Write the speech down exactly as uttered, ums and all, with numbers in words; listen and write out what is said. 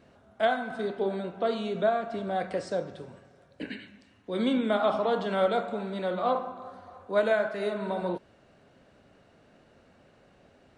أنفقوا من طيبات ما كسبتم ومما أخرجنا لكم من الأرض ولا تيمموا